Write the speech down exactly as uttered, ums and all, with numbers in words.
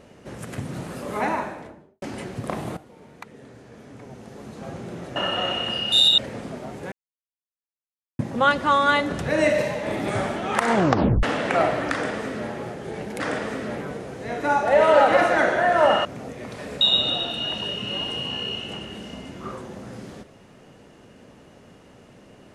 Come on, Con.